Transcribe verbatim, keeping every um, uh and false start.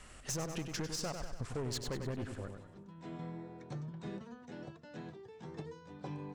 His object drifts up before he's quite ready for it.